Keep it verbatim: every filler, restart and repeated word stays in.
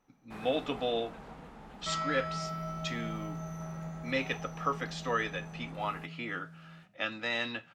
multiple scripts to make it the perfect story that Pete wanted to hear. And then